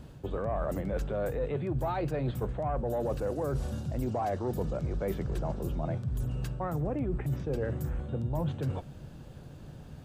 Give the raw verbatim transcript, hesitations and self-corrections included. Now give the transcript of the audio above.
There are. I mean, that, uh, if you buy things for far below what they're worth and you buy a group of them, you basically don't lose money. Warren, what do you consider the most important